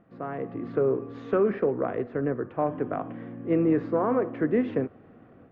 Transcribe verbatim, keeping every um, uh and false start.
society. So social rights are never talked about. In the Islamic tradition,